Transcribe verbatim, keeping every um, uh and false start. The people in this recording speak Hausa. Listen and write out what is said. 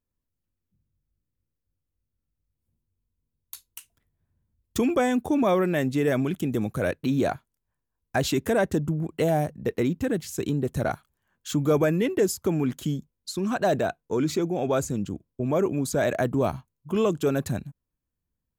Tun bayan komawar Najeriya mulkin dimokuraɗiyya a shekara ta dubu ɗaya da ɗari tara da casa'in da tara, shugabannin da suka mulki sun haɗa da Olusegun Obasanjo, Umaru Musa 'Yar'aduwa, Goodluck Jonathan.